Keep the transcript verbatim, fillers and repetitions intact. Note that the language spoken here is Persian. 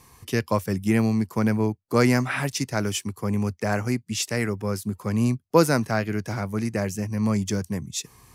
که غافلگیرمون میکنه و گاهی هم هر چی تلاش میکنیم و درهای بیشتری رو باز میکنیم، بازم تغییر و تحولی در ذهن ما ایجاد نمیشه.